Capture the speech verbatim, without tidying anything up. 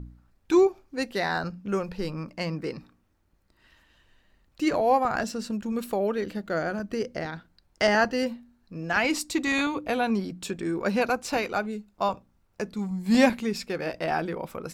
Du vil gerne låne penge af en ven. De overvejelser, som du med fordel kan gøre dig, det er, er det nice to do eller need to do? Og her der taler vi om, at du virkelig skal være ærlig over for dig.